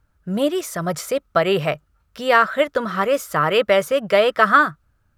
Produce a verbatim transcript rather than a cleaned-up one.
मेरी समझ से परे है कि आख़िर तुम्हारे सारे पैसे गए कहाँ?